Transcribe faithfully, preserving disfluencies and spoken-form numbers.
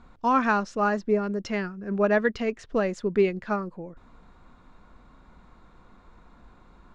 Our house lies beyond the town, and whatever takes place will be in Concord.